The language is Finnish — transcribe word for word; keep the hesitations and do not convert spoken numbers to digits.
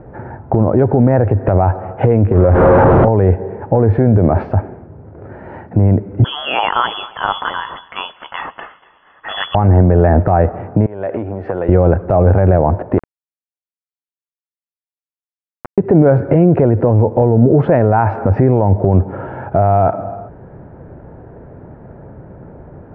kun joku merkittävä henkilö oli, oli syntymässä, niin vanhemmilleen tai niille ihmisille, joille tämä oli relevantti tieto. Sitten myös enkelit on ollut usein läsnä silloin, kun ää,